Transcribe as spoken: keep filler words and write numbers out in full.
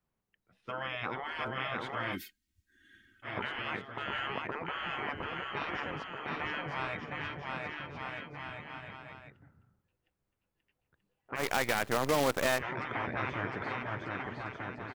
Steve. I, I got you. I'm going with Ed.